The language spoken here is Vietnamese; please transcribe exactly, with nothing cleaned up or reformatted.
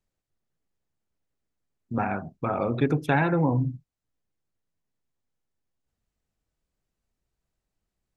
bà bà ở ký túc xá đúng không?